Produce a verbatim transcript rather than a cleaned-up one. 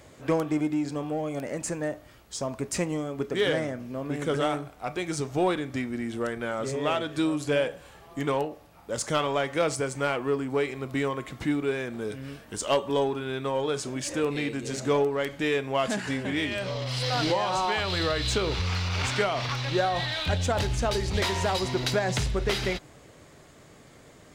doing D V Ds no more. You're on the internet. So I'm continuing with the yeah, glam. You know what I mean? Because I, I think it's avoiding D V Ds right now. There's yeah. a lot of dudes that, you know, that's kind of like us, that's not really waiting to be on the computer and the, mm-hmm. it's uploaded and all this, and we still need yeah, to yeah. just go right there and watch a D V D. yeah. You all family right too. Let's go. Yo, I tried to tell these niggas I was the best, but they think